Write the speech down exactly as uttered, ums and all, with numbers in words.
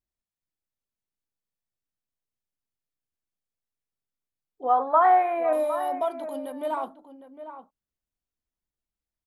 والله برضو كنا بنلعب.